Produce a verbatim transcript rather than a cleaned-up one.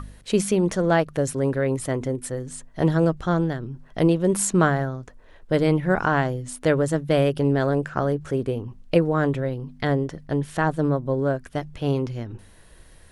She seemed to like those lingering sentences, and hung upon them, and even smiled, but in her eyes there was a vague and melancholy pleading, a wandering and unfathomable look that pained him.